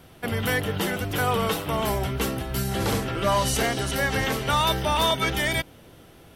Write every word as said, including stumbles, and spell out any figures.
Let me make it to the telephone. Los Angeles, living Norfolk, Virginia.